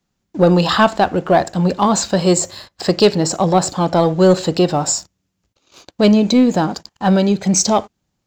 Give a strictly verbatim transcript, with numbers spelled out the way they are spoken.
when we have that regret and we ask for his forgiveness, Allah subhanahu wa ta'ala will forgive us. When you do that, and when you can stop